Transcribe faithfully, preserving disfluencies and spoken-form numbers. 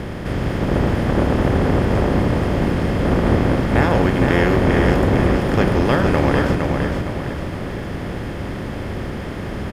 Now we can do, click learn order.